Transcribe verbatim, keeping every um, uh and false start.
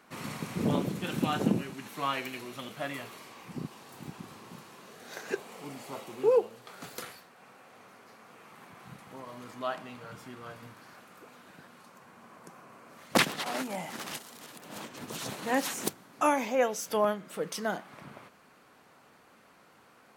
Well, if it's going to fly somewhere, we'd fly even if it was on the patio. Wouldn't slap the wind on. Oh, there's lightning. I see lightning. Oh, yeah. That's our hailstorm for tonight.